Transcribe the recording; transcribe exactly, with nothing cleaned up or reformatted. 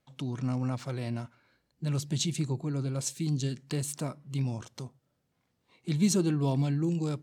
notturna, una falena, nello specifico quello della Sfinge testa di morto. Il viso dell'uomo è lungo e